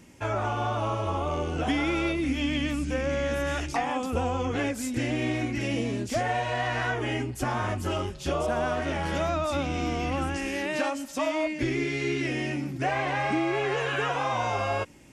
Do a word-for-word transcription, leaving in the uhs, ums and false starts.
Being there and for extending care in times of joy and tears, just for being there.